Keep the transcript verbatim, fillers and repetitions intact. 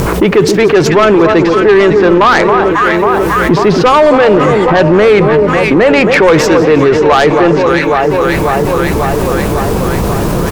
He could speak as one with experience in life. You see, Solomon had made many choices in his life, and